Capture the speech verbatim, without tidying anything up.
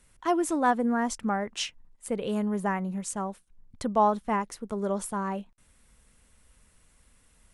"I was eleven last March," said Anne, resigning herself to bald facts with a little sigh.